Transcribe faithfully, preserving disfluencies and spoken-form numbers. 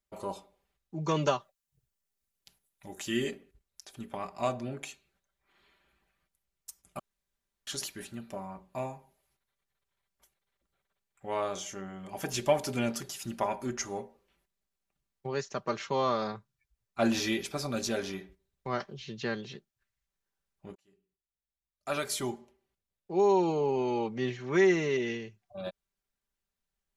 Encore. Ouganda. Ok. Ça finit par un A donc. Quelque chose qui peut finir par un A. Ouais, je. En fait, j'ai pas envie de te donner un truc qui finit par un E, tu vois. En vrai, si t'as pas le choix. Alger. Je sais pas si on a dit Alger. euh, Ouais, j'ai dit Alger. Ok. Ajaccio. Oh, bien joué.